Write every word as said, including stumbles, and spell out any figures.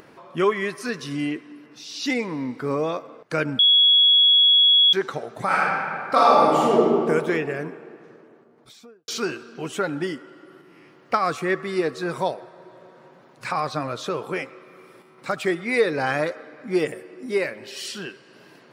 由于自己性格跟吃口快，到处得罪人，事不顺利。大学毕业之后，踏上了社会，他却越来越厌世，